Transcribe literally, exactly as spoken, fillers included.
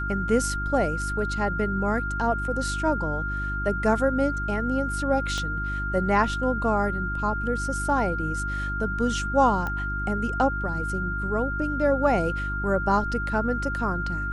In this place, which had been marked out for the struggle, the government and the insurrection, the National Guard and popular societies, the bourgeois and the uprising, groping their way, were about to come into contact.